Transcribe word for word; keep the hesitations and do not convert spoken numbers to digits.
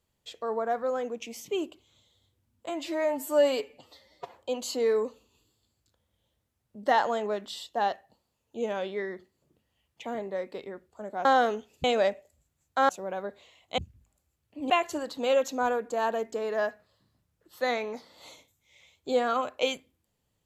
or whatever language you speak and translate into that language that, you know, you're trying to get your point across. Um, anyway, um, or whatever. And back to the tomato, tomato, data, data thing, you know, it,